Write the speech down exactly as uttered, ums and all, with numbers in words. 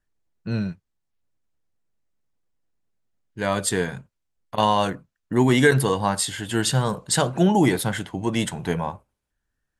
嗯，了解。啊、如果一个人走的话，其实就是像像公路也算是徒步的一种，对吗？